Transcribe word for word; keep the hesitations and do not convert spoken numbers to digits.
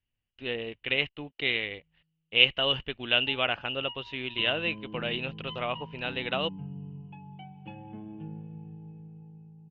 eh, ¿crees tú que he estado especulando y barajando la posibilidad de que por ahí nuestro trabajo final de grado